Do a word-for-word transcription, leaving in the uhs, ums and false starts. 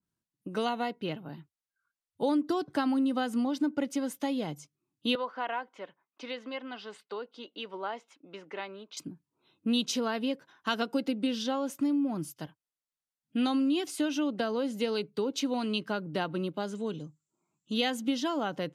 Глава первая. Он тот, кому невозможно противостоять. Его характер чрезмерно жестокий и власть безгранична. Не человек, а какой-то безжалостный монстр. Но мне все же удалось сделать то, чего он никогда бы не позволил. Я сбежала от этой